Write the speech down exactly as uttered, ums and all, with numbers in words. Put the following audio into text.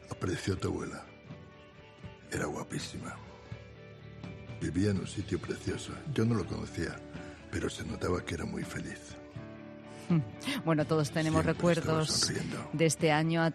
Aprecio a tu abuela. Era guapísima. Vivía en un sitio precioso. Yo no lo conocía, pero se notaba que era muy feliz. Bueno, todos tenemos Siempre recuerdos de este año.